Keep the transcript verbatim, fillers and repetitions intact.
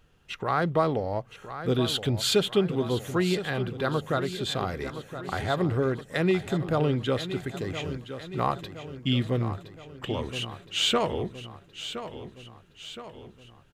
prescribed by law that is consistent with a free and democratic society. I haven't heard any compelling justification, not even close. So, so, so,